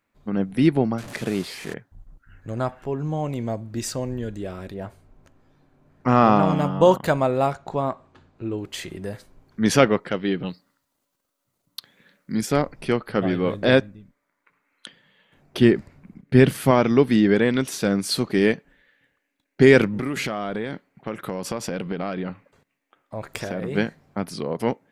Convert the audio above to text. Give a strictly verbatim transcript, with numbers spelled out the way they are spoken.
Non è vivo ma cresce. Non ha polmoni ma ha bisogno di aria. Non ha una Ah, bocca ma l'acqua lo uccide. mi sa che ho capito. Mi sa che ho Vai, vai, capito. È dimmi, dimmi. che per farlo vivere, nel senso che per bruciare qualcosa serve l'aria, Ok. serve azoto